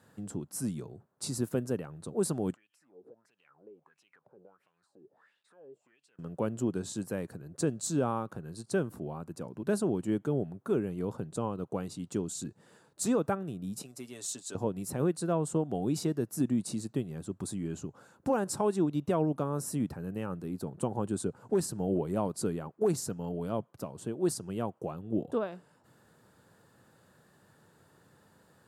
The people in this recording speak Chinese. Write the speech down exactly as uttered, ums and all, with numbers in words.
清楚自由其实分这两种。为什么我觉得自由分这两类的这个判断方式？虽然学者们关注的是在可能政治啊，可能是政府啊的角度，但是我觉得跟我们个人有很重要的关系，就是只有当你厘清这件事之后，你才会知道说某一些的自律其实对你来说不是约束，不然超级无敌掉入刚刚思雨谈的那样的一种状况，就是为什么我要这样？为什么我要早睡？为什么要管我？对。